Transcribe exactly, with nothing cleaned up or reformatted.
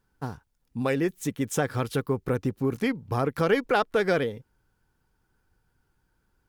मैले चिकित्सा खर्चको प्रतिपूर्ति भर्खरै प्राप्त गरेँ।